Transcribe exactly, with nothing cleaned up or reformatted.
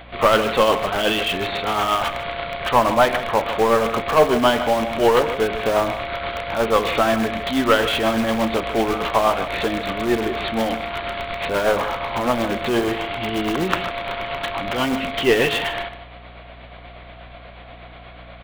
Friday thought if I had issues uh, trying to make a prop for it, I could probably make one for it, but uh, as I was saying, with the gear ratio in there, once I pulled it apart, it seems a little bit small. So what I'm going to do is I'm going to get